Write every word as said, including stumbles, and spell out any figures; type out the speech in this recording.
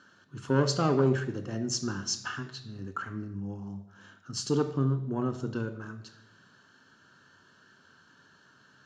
We forced our way through the dense mass packed near the Kremlin wall and stood upon one of the dirt mountains.